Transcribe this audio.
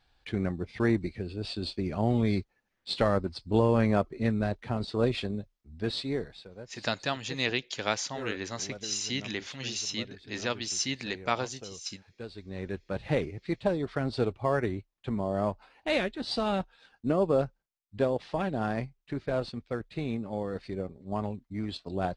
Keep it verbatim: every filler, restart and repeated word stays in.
to number three because this is the only star that's blowing up in that constellation this year. So that's C'est un terme générique qui rassemble les insecticides, les fongicides, les herbicides, les parasiticides. Designated, but hey, if you tell your friends at a party tomorrow, hey, I just saw Nova Delphini two thousand thirteen, or if you don't want to use the Latin